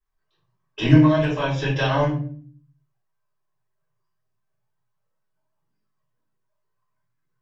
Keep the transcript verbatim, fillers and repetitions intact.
Do you mind if I sit down?